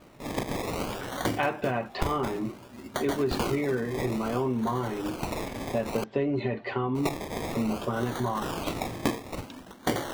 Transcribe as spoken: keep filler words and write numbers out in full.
At that time, it was clear in my own mind that the thing had come from the planet Mars.